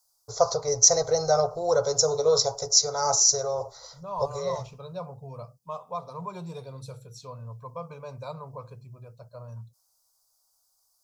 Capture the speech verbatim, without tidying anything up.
Il fatto che se ne prendano cura, pensavo che loro si affezionassero o No, no, no, che... ci prendiamo cura. Ma guarda, non voglio dire che non si affezionino, probabilmente hanno un qualche tipo di attaccamento.